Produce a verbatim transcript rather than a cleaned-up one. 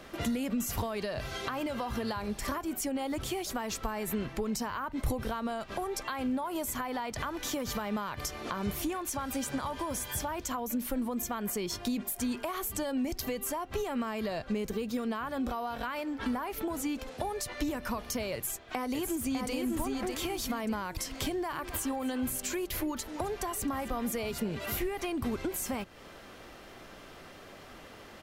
Lebensfreude. Eine Woche lang traditionelle Kirchweihspeisen, bunte Abendprogramme und ein neues Highlight am Kirchweihmarkt. Am vierundzwanzigsten August zweitausendfünfundzwanzig gibt's die erste Mitwitzer Biermeile mit regionalen Brauereien, Live-Musik und Biercocktails. Erleben Sie Erleben den bunten Sie Kirchweihmarkt, Kinderaktionen, Streetfood und das Maibaumsächen für den guten Zweck.